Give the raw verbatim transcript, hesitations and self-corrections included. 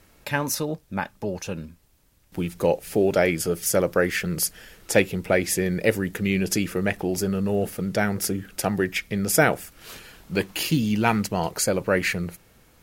Council Matt Borton. We've got four days of celebrations taking place in every community from Eccles in the north and down to Tunbridge in the south. The key landmark celebration